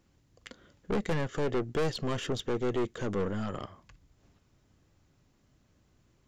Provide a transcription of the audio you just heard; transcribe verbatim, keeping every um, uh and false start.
Where can I find the best mushroom spaghetti carbonara?